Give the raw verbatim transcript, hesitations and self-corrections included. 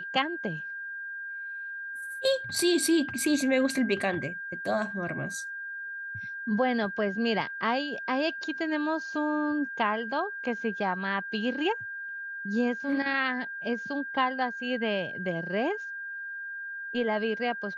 picante. Sí, sí, sí, sí me gusta el picante, de todas formas. Bueno, pues mira, hay, hay aquí tenemos un caldo que se llama pirria y es una, es un caldo así de, de res y la birria pues